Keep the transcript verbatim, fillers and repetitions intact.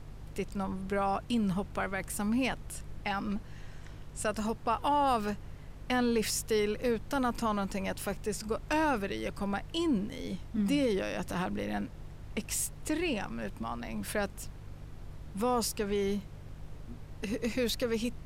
riktigt någon bra inhopparverksamhet än. Så att hoppa av en livsstil utan att ha någonting att faktiskt gå över i och komma in i, mm. det gör ju att det här blir en extrem utmaning. För att vad ska vi, hur ska vi hitta